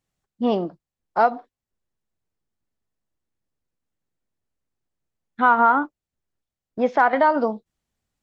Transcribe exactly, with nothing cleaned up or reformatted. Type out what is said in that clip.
हींग। अब। हाँ हाँ, ये सारे डाल दूं?